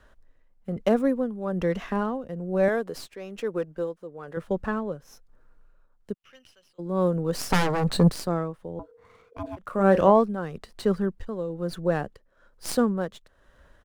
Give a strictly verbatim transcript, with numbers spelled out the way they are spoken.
and everyone wondered how and where the stranger would build the wonderful palace. The princess alone was silent and sorrowful, and had cried all night till her pillow was wet, so much